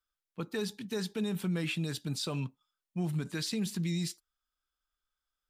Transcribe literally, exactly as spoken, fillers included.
But there's there's been information, there's been some movement. There seems to be these